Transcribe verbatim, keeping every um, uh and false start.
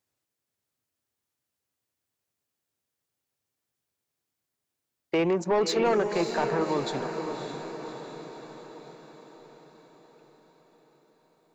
Tennis ball ছিল নাকি কাঠের বল ছিল?